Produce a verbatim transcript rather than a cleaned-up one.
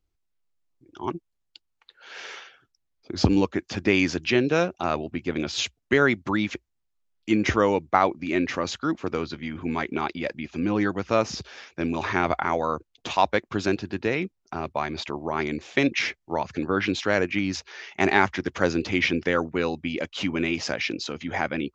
On. So some look at today's agenda. Uh, we'll be giving a very brief intro about the Entrust Group for those of you who might not yet be familiar with us. Then we'll have our topic presented today uh, by Mister Ryan Finch, Roth Conversion Strategies. And after the presentation, there will be a Q and A session. So if you have any